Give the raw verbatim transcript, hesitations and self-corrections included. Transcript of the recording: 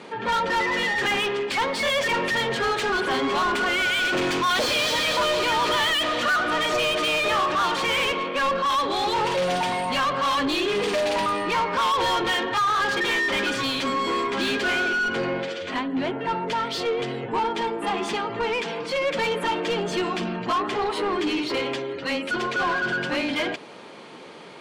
光荣属于谁？为祖国，为人。